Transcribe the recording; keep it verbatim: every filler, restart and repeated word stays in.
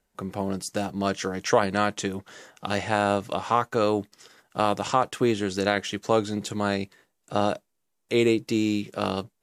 components that much, or I try not to. I have a Hakko, uh, the hot tweezers that actually plugs into my uh, eight eight D uh,